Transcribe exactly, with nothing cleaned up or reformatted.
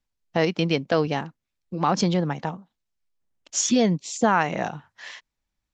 还有一点点豆芽，五毛钱就能买到了。现在啊。